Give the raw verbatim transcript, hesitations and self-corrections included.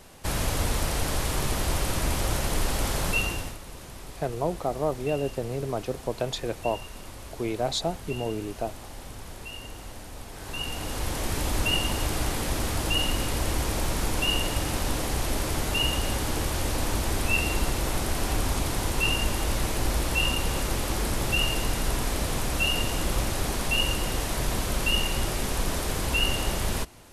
El nou carro havia de tenir major potència de foc, cuirassa i mobilitat.